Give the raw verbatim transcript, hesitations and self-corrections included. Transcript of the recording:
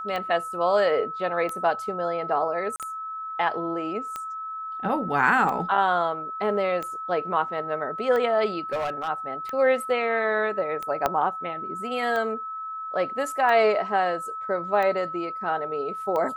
Man Festival. It generates about two million dollars at least. Oh, wow. Um, and there's like Mothman memorabilia. You go on Mothman tours there. There's like a Mothman museum. Like, this guy has provided the economy for